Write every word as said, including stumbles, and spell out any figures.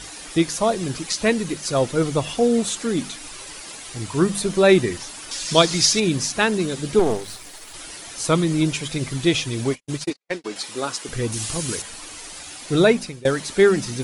The excitement extended itself over the whole street, and groups of ladies might be seen standing at the doors, some in the interesting condition in which Missus Kentwicks had last appeared in public, relating their experiences of